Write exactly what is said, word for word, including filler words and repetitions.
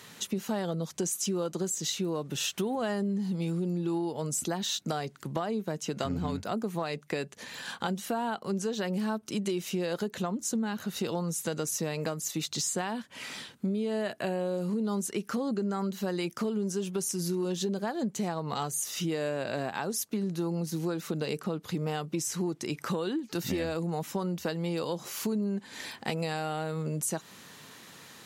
Wir feiern noch das Jahr dreißig Jahre bestohlen. Wir haben uns last night gebei, was ja dann mhm. heute angeweiht wird. Und war uns eine Hauptidee für Reklam zu machen für uns, das ist ja eine ganz wichtige Sache. Wir äh, haben uns Ecole genannt, weil Ecole uns sich ein bisschen so einen generellen Term ist für äh, Ausbildung, sowohl von der Ecole Primaire bis Haute Ecole. Dafür ja. haben wir gefunden, weil wir ja auch von einer